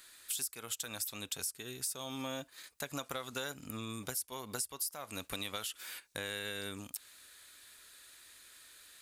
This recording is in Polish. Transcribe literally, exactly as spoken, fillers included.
wszystkie roszczenia strony czeskiej są tak naprawdę bezpo, bezpodstawne, ponieważ